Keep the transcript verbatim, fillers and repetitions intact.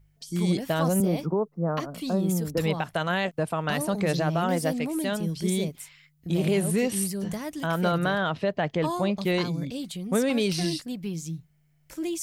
Puis dans un de mes groupes, il y a un, un de mes partenaires de formation que j'adore et j'affectionne. Puis il résiste en nommant en fait à quel point que... Il... Oui, oui, mais je...